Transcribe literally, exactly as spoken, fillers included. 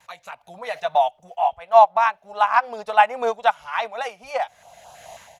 ไอสัตว์กูไม่อยากจะบอกกูออกไปนอกบ้านกูล้างมือจนลายนิ้วมือกูจะหายหมดเลยไอ้เหี้ย